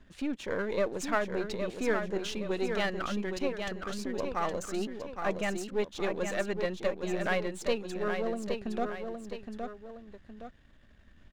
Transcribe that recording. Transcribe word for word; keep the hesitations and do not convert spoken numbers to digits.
future, it was hardly to be feared that she would again undertake to pursue a policy against which it was evident that the United States were willing to conduct.